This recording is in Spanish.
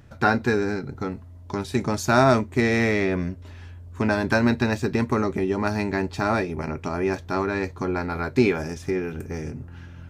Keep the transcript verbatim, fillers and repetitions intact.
bastante de, con, con sí, con Saba, aunque fundamentalmente en ese tiempo lo que yo más enganchaba, y bueno, todavía hasta ahora, es con la narrativa, es decir, eh,